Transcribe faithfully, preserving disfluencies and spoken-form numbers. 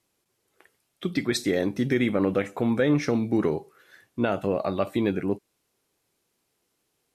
Tutti questi enti derivano dal Convention Bureau, nato alla fine dell'Ottocento.